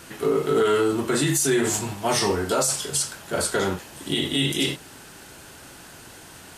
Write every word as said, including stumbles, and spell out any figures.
на позиции в мажоре, да, скажем. И, и, и